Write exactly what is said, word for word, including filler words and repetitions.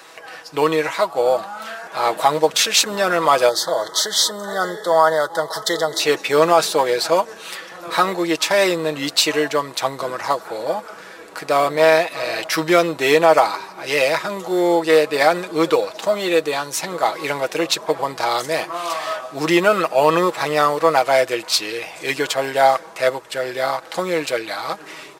논의를 하고 아, 광복 칠십 년을 맞아서 칠십 년 동안의 어떤 국제정치의 변화 속에서 한국이 처해 있는 위치를 좀 점검을 하고 그 다음에 주변 네 나라의 한국에 대한 의도, 통일에 대한 생각 이런 것들을 짚어본 다음에 우리는 어느 방향으로 나가야 될지 외교 전략, 대북 전략, 통일 전략